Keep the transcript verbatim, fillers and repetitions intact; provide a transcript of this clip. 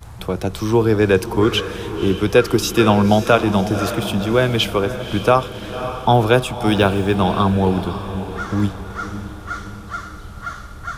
Toi, tu as toujours rêvé d'être coach et peut-être que si tu es dans le mental et dans tes excuses, tu te dis « ouais, mais je ferai ça plus tard », en vrai, tu peux y arriver dans un mois ou deux. Oui.